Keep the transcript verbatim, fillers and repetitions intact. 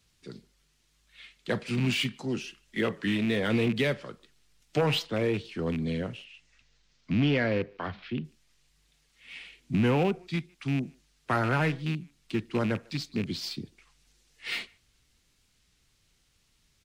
Και από τους μουσικούς οι οποίοι είναι ανεγκέφαλοι, πώς θα έχει ο νέος μία επαφή με ό,τι του παράγει και του αναπτύσσει την ευαισθησία του.